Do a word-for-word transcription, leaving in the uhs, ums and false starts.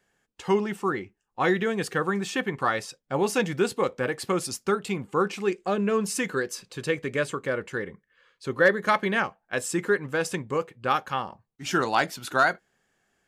Totally free. All you're doing is covering the shipping price, and we'll send you this book that exposes thirteen virtually unknown secrets to take the guesswork out of trading. So grab your copy now at secret investing book dot com. Be sure to like, subscribe,